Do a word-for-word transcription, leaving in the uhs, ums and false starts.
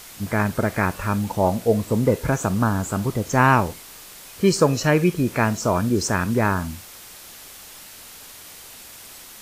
การประกาศธรรมขององค์สมเด็จพระสัมมาสัมพุทธเจ้าที่ทรงใช้วิธีการสอนอยู่สามอย่าง